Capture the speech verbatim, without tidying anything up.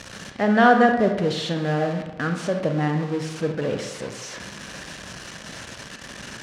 Another petitioner, answered the man with the braces.